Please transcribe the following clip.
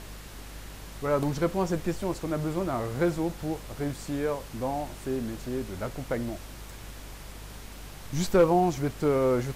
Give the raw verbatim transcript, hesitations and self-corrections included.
Voilà, donc je réponds à cette question, est-ce qu'on a besoin d'un réseau pour réussir dans ces métiers de l'accompagnement? Juste avant, je vais te, je vais